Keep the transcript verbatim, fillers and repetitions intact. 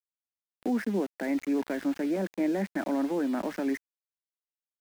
Kuusi vuotta ensi julkaisunsa jälkeen läsnäolon voima osallistuu